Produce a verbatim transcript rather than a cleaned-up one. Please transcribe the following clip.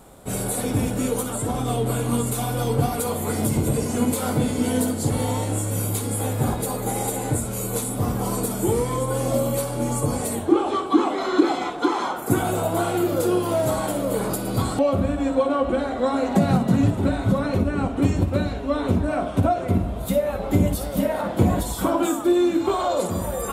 Back right now, beat back right now, beat back right now. Hey, yeah, bitch, yeah, bitch. Come and Steve.